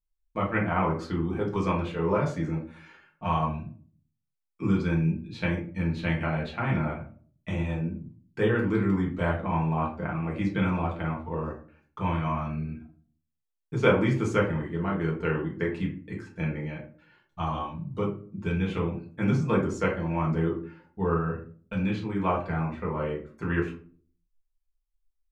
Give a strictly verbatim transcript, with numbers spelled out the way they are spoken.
my friend Alex, who had, was on the show last season, um, lives in Shang- in Shanghai, China, and they're literally back on lockdown. Like he's been in lockdown for going on. It's at least the second week. It might be the third week. They keep extending it. Um, but the initial, and this is like the second one. They were initially locked down for like three or